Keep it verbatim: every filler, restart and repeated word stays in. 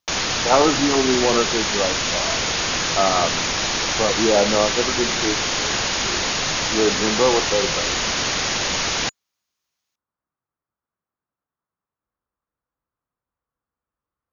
That was the only one of his that I saw. Um, but yeah, no, I've never been to Yojimbo. What's that about?